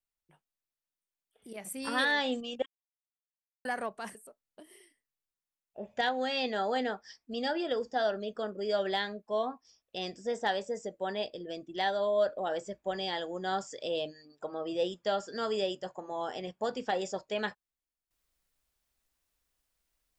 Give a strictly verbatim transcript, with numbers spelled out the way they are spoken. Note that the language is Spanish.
Y así eh, Ay, mira, la ropa. Eso. está bueno. Bueno, mi novio le gusta dormir con ruido blanco, entonces a veces se pone el ventilador o a veces pone algunos em, como videitos, no videitos, como en Spotify, esos temas